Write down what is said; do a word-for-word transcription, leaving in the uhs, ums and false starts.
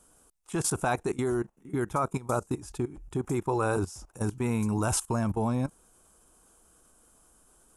Just the fact that you're you're talking about these two two people as as being less flamboyant.